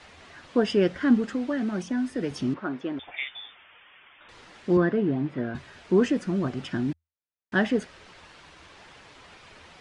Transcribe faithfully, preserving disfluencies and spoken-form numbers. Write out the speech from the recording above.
或是看不出外貌相似的情况间的。我的原则不是从我的成，而是